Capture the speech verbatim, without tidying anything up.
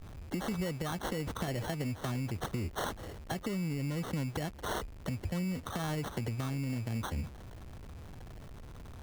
This is a dark side part of heaven trying to speak, echoing the emotional depth and poignant cries for divine intervention.